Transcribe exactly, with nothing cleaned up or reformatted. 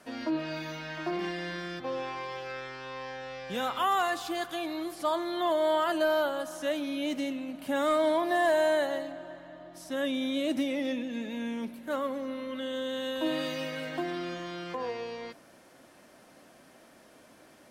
يا عاشق صلوا على سيد الكونين سيد الكونين.